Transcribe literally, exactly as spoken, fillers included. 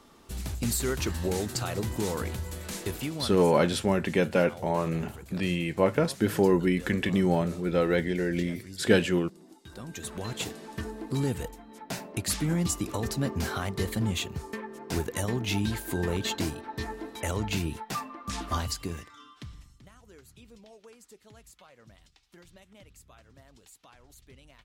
In search of world title glory. If you want so I just wanted to get that on the podcast before we continue on with our regularly scheduled. Don't just watch it, live it. Experience the ultimate in high definition with L G Full H D. L G. Life's good. Now there's even more ways to collect Spider-Man. There's Magnetic Spider-Man with spiral spinning action.